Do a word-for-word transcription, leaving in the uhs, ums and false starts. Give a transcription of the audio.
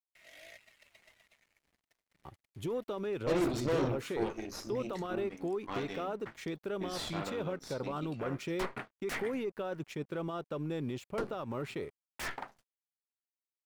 જો તમે રસ લીધો હશે તો તમારે કોઈ એકાદ ક્ષેત્રમાં પીછેહઠ કરવાનું બનશે કે કોઈ એકાદ ક્ષેત્રમાં તમને નિષ્ફળતા મળશે.